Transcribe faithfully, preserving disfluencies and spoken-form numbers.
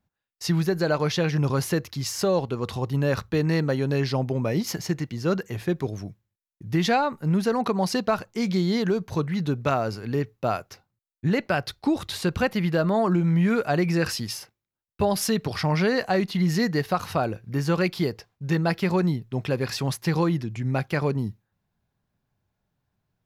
Si vous êtes à la recherche d'une recette qui sort de votre ordinaire penne, mayonnaise, jambon, maïs, cet épisode est fait pour vous. Déjà, nous allons commencer par égayer le produit de base, les pâtes. Les pâtes courtes se prêtent évidemment le mieux à l'exercice. Pensez pour changer à utiliser des farfales, des orecchiettes, des macaronis, donc la version stéroïde du macaroni.